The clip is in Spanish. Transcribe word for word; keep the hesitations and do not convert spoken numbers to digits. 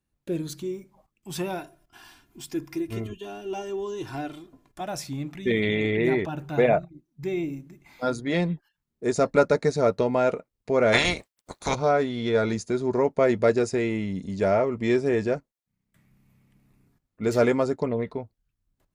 Pero es que, o sea, ¿usted cree que yo Mm, ya la debo dejar para siempre y, y- y sí, vea, apartarme de, de- más bien, esa plata que se va a tomar por ahí, coja y aliste su ropa y váyase y, y ya, olvídese de ella. Le sale más económico.